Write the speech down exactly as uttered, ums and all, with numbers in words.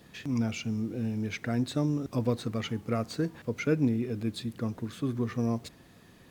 naszym mieszkańcom owoce Waszej pracy. W poprzedniej edycji konkursu zgłoszono